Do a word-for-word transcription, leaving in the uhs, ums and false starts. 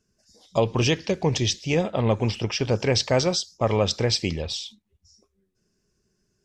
El projecte consistia en la construcció de tres cases per a les tres filles.